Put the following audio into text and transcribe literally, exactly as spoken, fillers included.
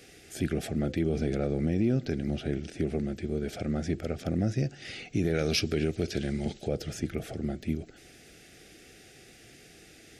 ciclos formativos de grado medio, tenemos el ciclo formativo de farmacia y parafarmacia, y de grado superior pues tenemos cuatro ciclos formativos.